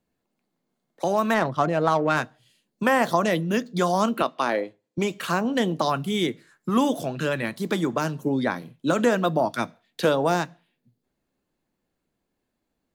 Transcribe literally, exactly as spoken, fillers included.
เพราะว่าแม่ของเขาเนี่ยเล่าว่าแม่เขาเนี่ยนึกย้อนกลับไปมีครั้งหนึ่งตอนที่ลูกของเธอเนี่ยที่ไปอยู่บ้านครูใหญ่แล้วเดินมาบอกกับเธอว่า